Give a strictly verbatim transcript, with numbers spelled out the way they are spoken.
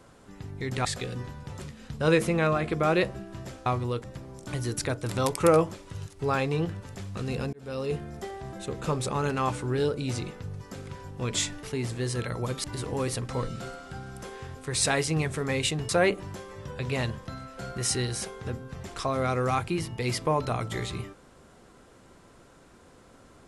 Your dog's good. The other thing I like about it, dog look, is it's got the Velcro lining on the underbelly, so it comes on and off real easy, which please visit our website, is always important. For sizing information site, again, this is the Colorado Rockies baseball dog jersey.